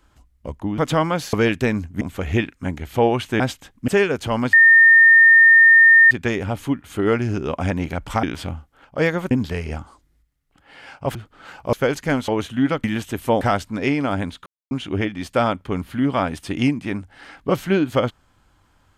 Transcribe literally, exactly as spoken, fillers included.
og Gud. For Thomas var vel den for held, man kan forestille sig. Men selv at Thomas i dag har fuld førlighed, og han ikke har prælser. Og jeg kan få den lærer. Og, og faldskærmsårets lytter gildes til for Carsten Ehner og hans kones uheldige start på en flyrejse til Indien, hvor flyet først